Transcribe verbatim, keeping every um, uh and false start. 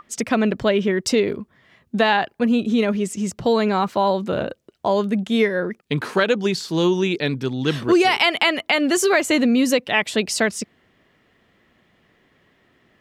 to come into play here too. That when he, you know, he's he's pulling off all of the all of the gear incredibly slowly and deliberately. Well, yeah, and and and this is where I say the music actually starts to